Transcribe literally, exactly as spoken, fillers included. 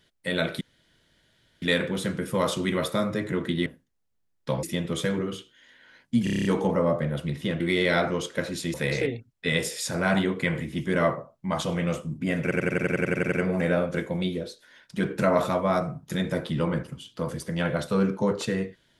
El alquiler pues empezó a subir bastante, creo que llegó a seiscientos euros y yo, yo cobraba apenas mil cien. Llegué a los casi seis de, Sí, de ese salario, que en principio era más o menos bien re- re- re- remunerado, entre comillas. Yo trabajaba treinta kilómetros, entonces tenía el gasto del coche,